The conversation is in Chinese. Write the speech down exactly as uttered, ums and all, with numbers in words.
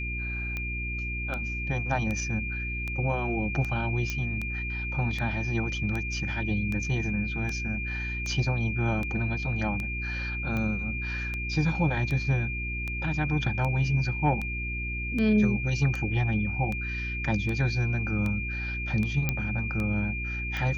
嗯，对，那也是。不过我不发微信朋友圈还是有挺多其他原因的，这也只能说是其中一个不那么重要的。嗯，其实后来就是大家都转到微信之后，就嗯微信普遍了以后，感觉就是那个腾讯把那个开